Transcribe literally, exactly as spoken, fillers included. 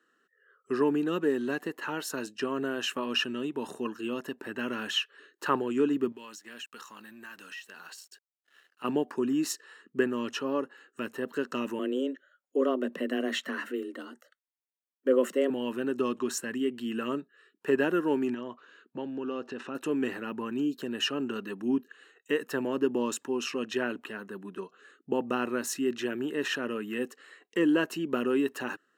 رومینا به علت ترس از جانش و آشنایی با خلقیات پدرش تمایلی به بازگشت به خانه نداشته است. اما پلیس به ناچار و طبق قوانین او را به پدرش تحویل داد. به گفته معاون دادگستری گیلان، پدر رومینا با ملاطفت و مهربانی که نشان داده بود، اعتماد بازپرس را جلب کرده بود و با بررسی جمیع شرایط علتی برای تحویل